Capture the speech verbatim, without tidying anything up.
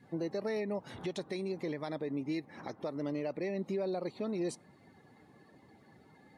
de terreno y otras técnicas que les van a permitir actuar de manera preventiva en la región y de